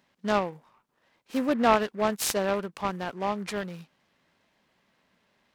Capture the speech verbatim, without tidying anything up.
No, he would not at once set out upon that long journey.